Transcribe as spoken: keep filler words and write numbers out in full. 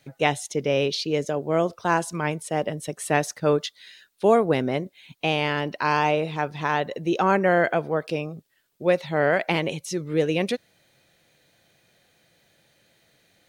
guest today. She is a world-class mindset and success coach for women, and I have had the honor of working with her, and it's really interesting.